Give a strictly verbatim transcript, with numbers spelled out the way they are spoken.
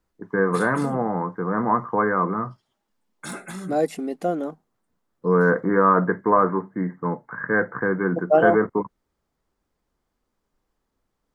C'est vraiment, c'est vraiment incroyable, hein. Bah, tu m'étonnes, hein. Ouais, il y a des plages aussi qui sont très très belles, de très Voilà. belles plages.